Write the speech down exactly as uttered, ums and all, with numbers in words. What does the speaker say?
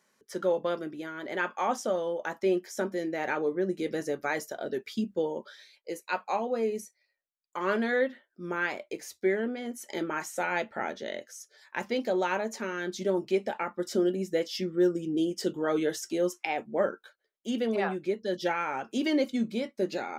to go above and beyond. And I've also, I think something that I would really give as advice to other people is I've always honored my experiments and my side projects. I think a lot of times you don't get the opportunities that you really need to grow your skills at work. Even when yeah. you get the job, even if you get the job,